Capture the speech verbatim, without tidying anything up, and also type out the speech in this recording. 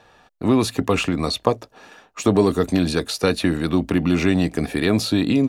Вылазки пошли на спад, что было как нельзя кстати ввиду приближения конференции и